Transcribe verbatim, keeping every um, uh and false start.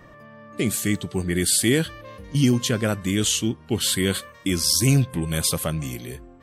Tem feito por merecer e eu te agradeço por ser exemplo nessa família.